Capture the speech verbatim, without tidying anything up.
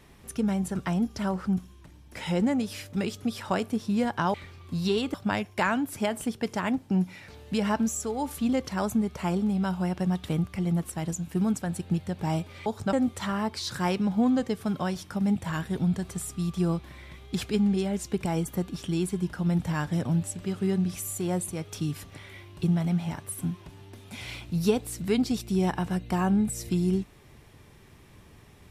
gemeinsam eintauchen können. Ich möchte mich heute hier auch jedes Mal ganz herzlich bedanken. Wir haben so viele tausende Teilnehmer heuer beim Adventkalender zwanzig fünfundzwanzig mit dabei. Auch noch jeden Tag schreiben hunderte von euch Kommentare unter das Video. Ich bin mehr als begeistert. Ich lese die Kommentare und sie berühren mich sehr, sehr tief in meinem Herzen. Jetzt wünsche ich dir aber ganz viel